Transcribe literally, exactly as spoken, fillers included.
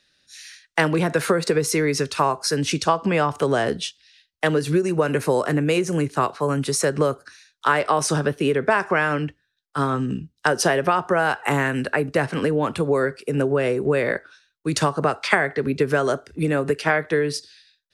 And we had the first of a series of talks, and she talked me off the ledge and was really wonderful and amazingly thoughtful and just said, look, I also have a theater background um, outside of opera, and I definitely want to work in the way where we talk about character. We develop, you know, the characters